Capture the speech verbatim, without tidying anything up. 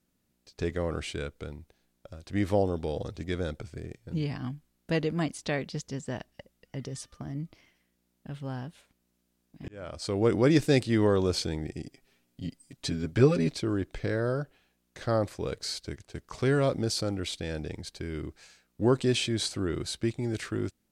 to take ownership and uh, to be vulnerable and to give empathy. And yeah, but it might start just as a, a discipline of love. Yeah. So what what do you think you are listening to? You, to the ability to repair conflicts, to, to clear up misunderstandings, to work issues through, speaking the truth